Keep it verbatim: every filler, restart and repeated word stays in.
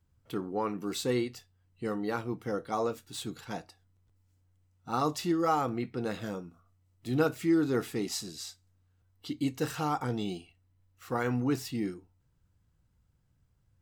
Chapter one, verse eight, Yirmiyahu Perek Aleph, Pasuk Het. Al tira mipanehem, do not fear their faces. Ki itecha ani, for I am with you.